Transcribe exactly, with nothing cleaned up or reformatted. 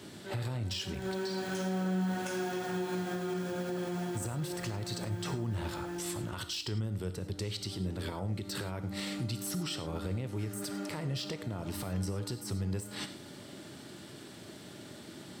hereinschwingt. Sanft gleitet ein Ton herab. Von acht Stimmen wird er bedächtig in den Raum getragen, in die Zuschauerränge, wo jetzt keine Stecknadel fallen sollte, zumindest